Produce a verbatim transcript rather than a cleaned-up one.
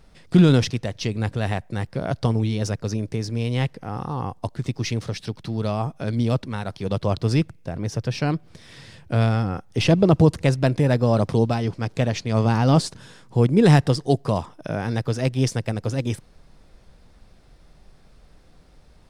Különös kitettségnek lehetnek tanulni ezek az intézmények a, a kritikus infrastruktúra miatt, már aki oda tartozik, természetesen. És ebben a podcastben tényleg arra próbáljuk megkeresni a választ, hogy mi lehet az oka ennek az egésznek, ennek az egész